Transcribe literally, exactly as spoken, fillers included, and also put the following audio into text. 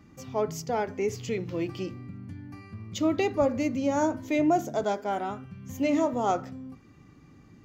Hotstar ਤੇ stream ਹੋਏਗੀ। ਛੋਟੇ ਪਰਦੇ ਦੀਆਂ ਫੇਮਸ ਅਦਾਕਾਰਾ ਸਨੇਹਾ ਵਾਘ